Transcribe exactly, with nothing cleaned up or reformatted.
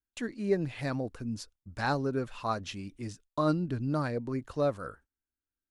Doctor Ian Hamilton's Ballad of Hadji is undeniably clever.